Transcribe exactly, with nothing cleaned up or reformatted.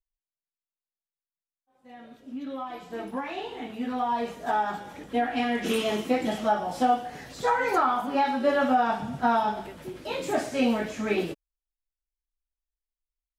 Them utilize the brain and utilize uh, their energy and fitness level. So starting off, we have a bit of a uh, interesting retreat.